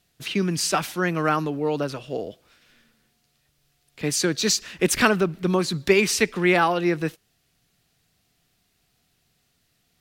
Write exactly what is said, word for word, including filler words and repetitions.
of human suffering around the world as a whole. Okay, so it's just, it's kind of the, the most basic reality of the